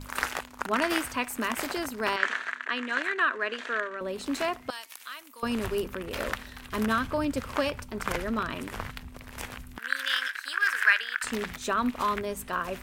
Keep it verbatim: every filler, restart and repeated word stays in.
One of these text messages read, "I know you're not ready for a relationship, but I'm going to wait for you. I'm not going to quit until you're mine." Meaning he was ready to jump on this guy